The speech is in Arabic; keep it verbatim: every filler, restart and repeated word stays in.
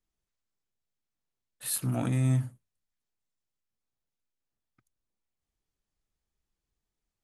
اسمه ايه؟